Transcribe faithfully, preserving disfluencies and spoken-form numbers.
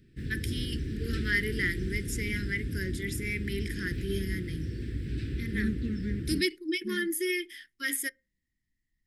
कि वो हमारे लैंग्वेज से या हमारे कल्चर से मेल खाती है या नहीं, है ना। बिल्कुल तो भी बिल्कुल तुम्हें कौन से पसंद